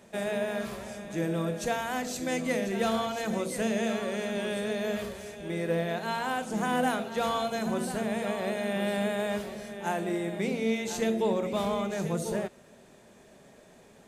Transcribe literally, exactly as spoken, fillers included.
جلو چشم گریان حسین میره از حرم جان حسین، علی میشه قربان حسین.